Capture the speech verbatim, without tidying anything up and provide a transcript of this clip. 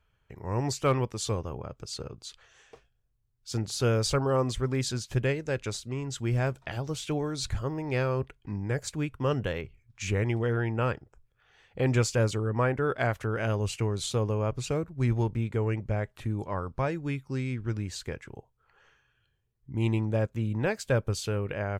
We're almost done with the solo episodes. Since uh, Cimarron's releases today, that just means we have Alastor's coming out next week Monday, January ninth. And just as a reminder, after Alastor's solo episode, we will be going back to our bi-weekly release schedule. Meaning that the next episode after